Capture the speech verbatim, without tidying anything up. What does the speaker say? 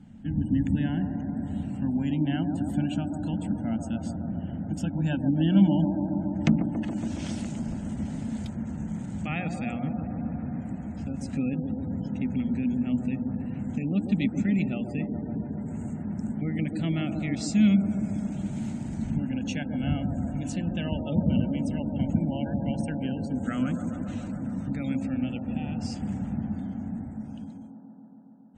With nuclei, we're waiting now to finish off the culture process. Looks like we have minimal biofouling, so that's good. Keeping them good and healthy. They look to be pretty healthy. We're going to come out here soon. We're going to check them out. You can see that they're all open. It means they're all pumping water across their gills and growing. We're going for another pass.